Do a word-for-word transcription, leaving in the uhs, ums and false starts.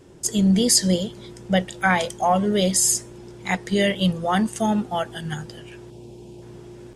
in this way, but I always appear in one form or another.